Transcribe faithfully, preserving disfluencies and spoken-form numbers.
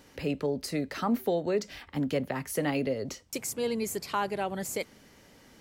people to come forward and get vaccinated. Six million is the target I want to set.